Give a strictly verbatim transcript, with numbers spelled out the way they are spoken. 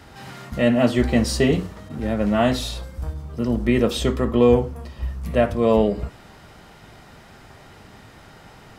And as you can see, you have a nice little bit of super glue that will